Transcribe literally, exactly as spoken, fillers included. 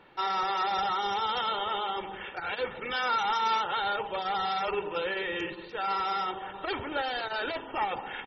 عفنا بارض الشام طفلة للطاف